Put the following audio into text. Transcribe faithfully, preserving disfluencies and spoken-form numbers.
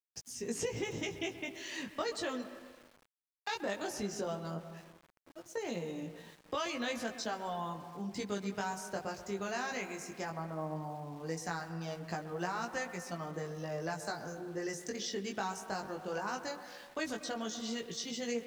Sì, sì. Poi c'è un... Vabbè, così sono. Sì. Poi noi facciamo un tipo di pasta particolare che si chiamano lasagne incannulate, che sono delle, delle strisce di pasta arrotolate. Poi facciamo cicerie